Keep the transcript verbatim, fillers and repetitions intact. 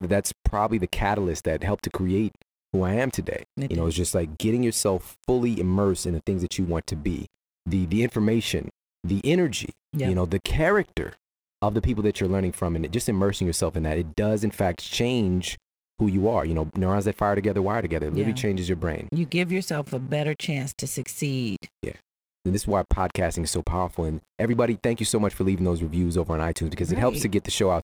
that's probably the catalyst that helped to create who I am today. It you know, it's just like getting yourself fully immersed in the things that you want to be, the the information, the energy, yep. you know, the character of the people that you're learning from, and just immersing yourself in that. It does, in fact, change who you are. You know, neurons that fire together, wire together. It literally yeah. changes your brain. You give yourself a better chance to succeed. Yeah. And this is why podcasting is so powerful. And everybody, thank you so much for leaving those reviews over on iTunes, because right. it helps to get the show out